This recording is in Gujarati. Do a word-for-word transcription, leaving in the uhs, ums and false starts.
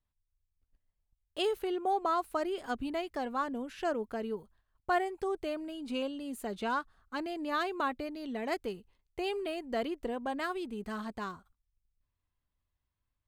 એ ફિલ્મોમાં ફરી અભિનય કરવાનું શરૂ કર્યું, પરંતુ તેમની જેલની સજા અને ન્યાય માટેની લડતે તેમને દરિદ્ર બનાવી દીધા હતા.